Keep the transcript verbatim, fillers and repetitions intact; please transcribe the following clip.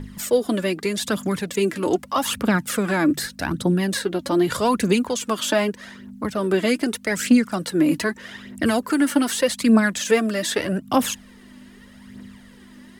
Volgende week dinsdag wordt het winkelen op afspraak verruimd. Het aantal mensen dat dan in grote winkels mag zijn, wordt dan berekend per vierkante meter. En ook kunnen vanaf zestien maart zwemlessen en af...